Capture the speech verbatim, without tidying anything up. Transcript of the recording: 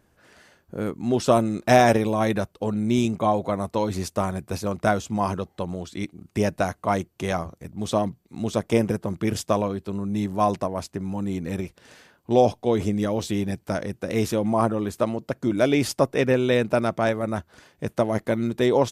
musan äärilaidat on niin kaukana toisistaan, että se on täys mahdottomuus tietää kaikkea. Et musa, musagenret on pirstaloitunut niin valtavasti moniin eri lohkoihin ja osiin, että, että ei se ole mahdollista, mutta kyllä listat edelleen tänä päivänä, että vaikka ne nyt ei